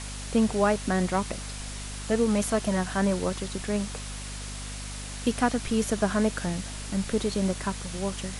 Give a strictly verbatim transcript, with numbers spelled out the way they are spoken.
Think white man drop it. Little Missa can have honey water to drink. He cut a piece of the honeycomb and put it in the cup of water.